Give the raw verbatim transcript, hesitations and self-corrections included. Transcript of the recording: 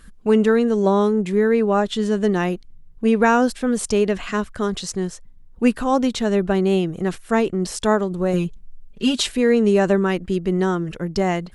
when during the long, dreary watches of the night we roused from a state of half-consciousness, we called each other by name in a frightened, startled way, each fearing the other might be benumbed or dead.